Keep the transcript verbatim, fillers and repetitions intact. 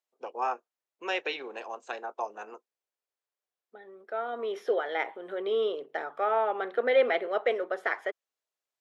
แบบว่าไม่ไปอยู่ใน on-site ณ ตอนนั้นน่ะ มันก็มีส่วนแหละคุณโทนี่ แต่ก็มันก็ไม่ได้หมายถึงว่าเป็นอุปสรรคเสีย